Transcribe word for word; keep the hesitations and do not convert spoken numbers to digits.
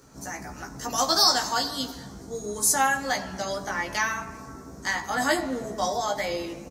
就係咁啦。同埋我覺得我哋可以互相令到大家誒、呃，我哋可以互補我哋。